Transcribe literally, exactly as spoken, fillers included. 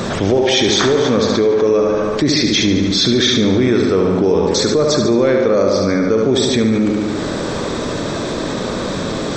В общей сложности около тысячи с лишним выездов в год. Ситуации бывают разные. Допустим,